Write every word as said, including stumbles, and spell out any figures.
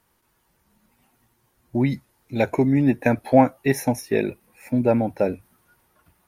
Oui, la commune est un point essentiel, fondamental.